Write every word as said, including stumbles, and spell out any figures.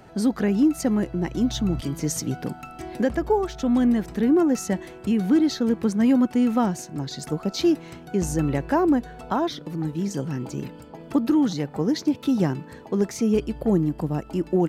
з українцями на іншому кінці світу. До такого, що ми не втрималися і вирішили познайомити і вас, наші слухачі, із земляками аж в Новій Зеландії. Подружжя колишніх киян Олексія Іконнікова і Ольги